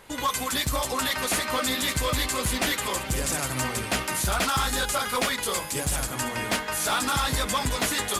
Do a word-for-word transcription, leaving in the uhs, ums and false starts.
kubwa kuliko uliko siko niliko liko zindiko. Yataka moyo sana yataka wito, yataka moyo sana ya bongo nzito.